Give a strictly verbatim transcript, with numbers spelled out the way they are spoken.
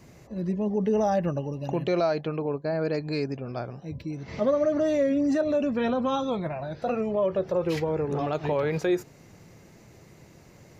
ഇതിപ്പോൾ കുട്ടികളായിട്ടുണ്ട് കൊടുക്കാൻ കുട്ടികളായിട്ടുണ്ട് കൊടുക്കാൻ ഇവർ എഗ് ചെയ്തിട്ടുണ്ടായിരുന്നു എഗ് ചെയ്ത്. അപ്പോൾ നമ്മുടെ ഇവിടെ ഏഞ്ചലിൻ്റെ ഒരു വില ഭാഗം എങ്ങനെയാണ്? എത്ര രൂപ തൊട്ട് എത്ര രൂപ വരെ ഉള്ളൂ? നമ്മളെ കോയിൻ സൈസ്